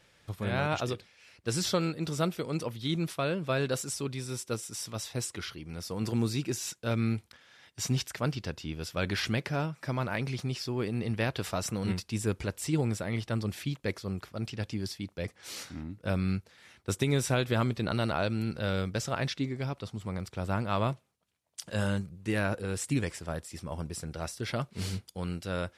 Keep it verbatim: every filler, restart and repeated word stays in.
Ja, also das ist schon interessant für uns auf jeden Fall, weil das ist so dieses, das ist was Festgeschriebenes. So, unsere Musik ist ähm, ist nichts Quantitatives, weil Geschmäcker kann man eigentlich nicht so in in Werte fassen und mhm. diese Platzierung ist eigentlich dann so ein Feedback, so ein quantitatives Feedback. Mhm. Ähm, das Ding ist halt, wir haben mit den anderen Alben äh, bessere Einstiege gehabt, das muss man ganz klar sagen, aber äh, der äh, Stilwechsel war jetzt diesmal auch ein bisschen drastischer mhm. und äh,